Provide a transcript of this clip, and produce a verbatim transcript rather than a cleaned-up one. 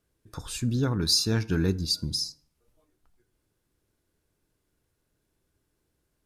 pour subir le siège de Ladysmith.